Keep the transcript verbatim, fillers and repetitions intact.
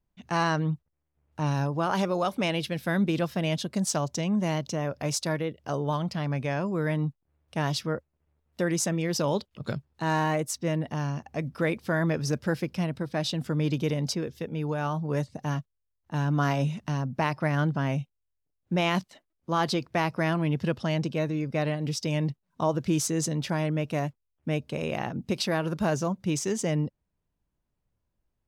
Um, uh, well, I have a wealth management firm, Beadle Financial Consulting, that uh, I started a long time ago. We're in, gosh, we're thirty some years old. Okay. Uh, it's been uh, a great firm. It was the perfect kind of profession for me to get into. It fit me well with uh, uh, my uh, background, my math, logic background. When you put a plan together, you've got to understand all the pieces and try and make a make a um, picture out of the puzzle pieces. And